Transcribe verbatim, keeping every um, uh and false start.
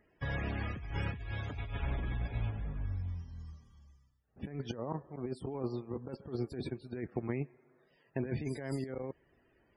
Thanks, Joe. This was the best presentation today for me, and I think I'm your